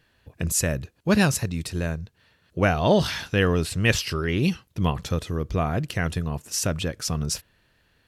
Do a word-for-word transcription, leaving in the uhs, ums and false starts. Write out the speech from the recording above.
and said, "What else had you to learn?" "Well, there was mystery," the Mock Turtle replied, counting off the subjects on his